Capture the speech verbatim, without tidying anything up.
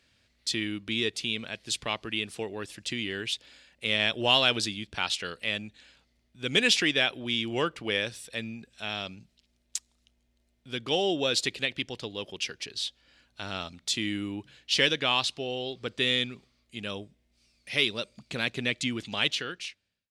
to be a team at this property in Fort Worth for two years, and while I was a youth pastor. And the ministry that we worked with, and um, the goal was to connect people to local churches, um, to share the gospel, but then, you know, hey, let, can I connect you with my church?